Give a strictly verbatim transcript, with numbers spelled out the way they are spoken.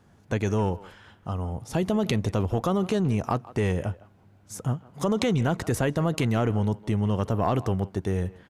だけどあの埼玉県って多分他の県にあってあ他の県になくて埼玉県にあるものっていうものが多分あると思ってて、